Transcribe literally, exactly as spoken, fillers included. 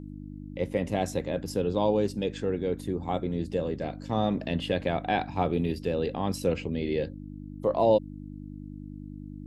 A fantastic episode as always. Make sure to go to hobby news daily dot com and check out at Hobby News Daily on social media for all